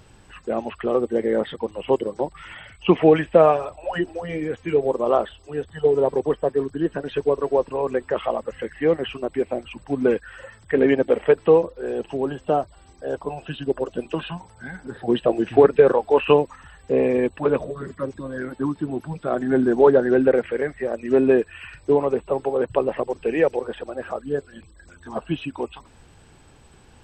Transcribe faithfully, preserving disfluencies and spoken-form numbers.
quedamos claro que tenía que quedarse con nosotros, ¿no? Es un futbolista muy muy estilo Bordalás, muy estilo de la propuesta que él utiliza. En ese cuatro cuatro dos le encaja a la perfección, es una pieza en su puzzle que le viene perfecto. Eh, futbolista eh, con un físico portentoso, ¿eh? futbolista muy fuerte, rocoso, eh, puede jugar tanto de, de último punta a nivel de boya, a nivel de referencia, a nivel de, de uno de estar un poco de espaldas a portería porque se maneja bien en, en el tema físico.